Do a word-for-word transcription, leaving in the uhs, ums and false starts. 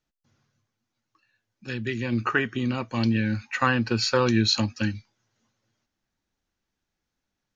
They begin creeping up on you, trying to sell you something.